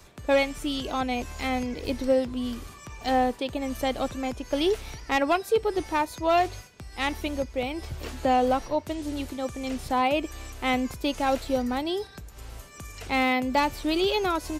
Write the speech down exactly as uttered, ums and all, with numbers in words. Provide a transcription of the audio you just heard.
currency on it, and it will be uh, taken inside automatically. And once you put the password and fingerprint, the lock opens and you can open inside and take out your money. And that's really an awesome